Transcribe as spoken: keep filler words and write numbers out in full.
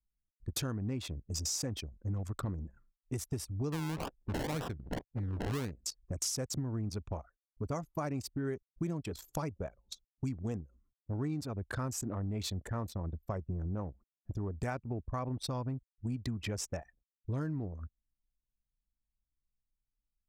Determination is essential in overcoming them. It's this willingness, decisiveness, and resilience that sets Marines apart. With our fighting spirit, we don't just fight battles, we win them. Marines are the constant our nation counts on to fight the unknown. And through adaptable problem solving, we do just that. Learn more